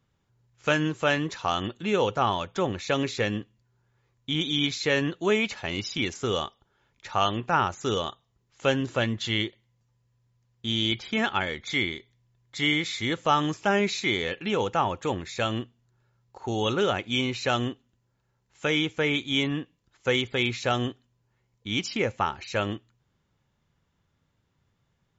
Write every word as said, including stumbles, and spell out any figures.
纷纷成六道众生身，一一身微尘细色，成大色，纷纷之。以天耳智，知十方三世六道众生，苦乐因生，非非因，非非生，一切法生。